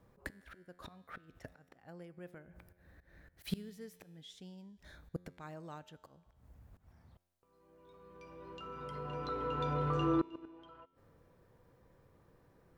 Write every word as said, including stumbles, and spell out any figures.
through the concrete of the L A River, fuses the machine with the biological.